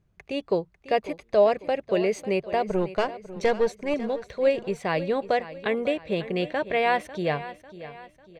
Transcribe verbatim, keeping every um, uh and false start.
व्यक्ति को कथित तौर पर पुलिस ने तब रोका जब उसने मुक्त हुए ईसाइयों पर अंडे फेंकने का प्रयास किया।